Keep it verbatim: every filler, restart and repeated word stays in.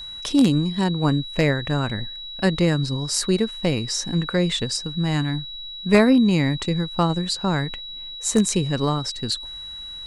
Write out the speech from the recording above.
King had one fair daughter, a damsel sweet of face and gracious of manner, very near to her father's heart, since he had lost his